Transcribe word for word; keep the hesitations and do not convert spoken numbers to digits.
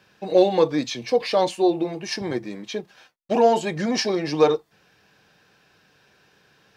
olmadığı için, çok şanslı olduğumu düşünmediğim için bronz ve gümüş oyuncuları